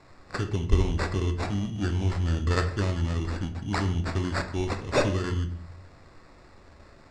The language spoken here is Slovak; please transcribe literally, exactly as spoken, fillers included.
V dvadsiatom prvom storočí je možné brachiálne narušiť územnú celistvosť a suverenitu.